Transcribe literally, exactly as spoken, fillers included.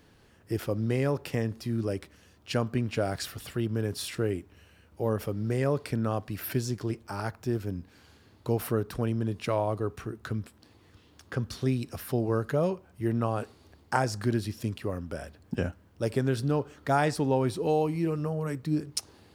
If a male can't do like jumping jacks for three minutes straight, or if a male cannot be physically active and go for a twenty minute jog or per, com, complete a full workout, you're not as good as you think you are in bed. Yeah. Like, and there's no, guys will always, oh, you don't know what I do.